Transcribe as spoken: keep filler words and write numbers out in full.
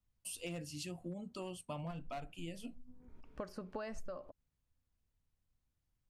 ejercicio juntos, vamos al parque y eso. Por supuesto.